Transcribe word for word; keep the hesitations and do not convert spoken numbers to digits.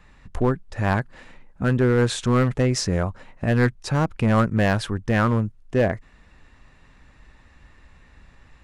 port tack under a storm staysail, and her top gallant masts were down on deck.